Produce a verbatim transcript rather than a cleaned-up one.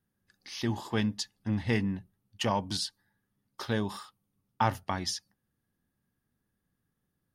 lluwchwynt ynghlyn jobs clywch arfbais